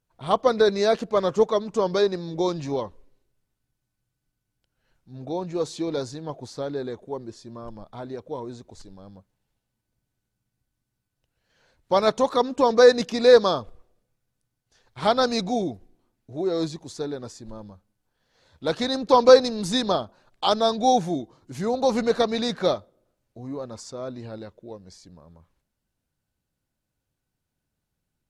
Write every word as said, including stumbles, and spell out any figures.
hapa ndani yake panatoka mtu ambaye ni mgonjwa. Mgonjwa sio lazima kusali aliyekuwa amesimama, hali ya kuwa hawezi kusimama. Panatoka mtu ambaye ni kilema, hana miguu, huyo hawezi kusali anasimama. Lakini mtu ambaye ni mzima, ana nguvu, viungo vimekamilika, huyo anasali hali ya kuwa amesimama.